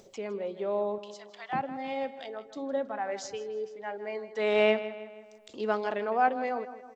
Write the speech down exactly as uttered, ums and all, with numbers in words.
septiembre. Yo quise esperarme en octubre para ver si finalmente iban a renovarme o